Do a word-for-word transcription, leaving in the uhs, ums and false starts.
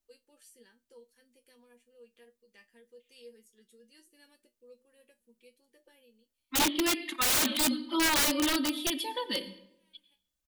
ওই পড়ছিলাম, তো ওখান থেকে আমার আসলে ওইটার দেখার প্রতি ইয়ে হয়েছিল, যদিও সিনেমাতে পুরোপুরি ওটা ফুটিয়ে তুলতে পারিনি। মানে কি ওই ট্রয়ের যুদ্ধ এগুলো দেখিয়েছে ওটাতে?